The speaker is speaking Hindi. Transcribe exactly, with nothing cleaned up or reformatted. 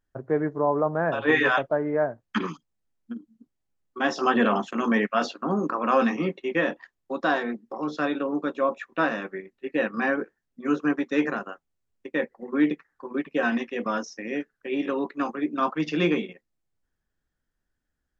घर पे भी प्रॉब्लम है, अरे तुझे यार, पता ही है। मैं समझ रहा हूँ, सुनो मेरी बात सुनो, घबराओ नहीं, ठीक है। होता है, बहुत सारे लोगों का जॉब छूटा है अभी, ठीक है। मैं न्यूज़ में भी देख रहा था, ठीक है। कोविड कोविड के आने के बाद से कई लोगों की नौकरी नौकरी चली गई है।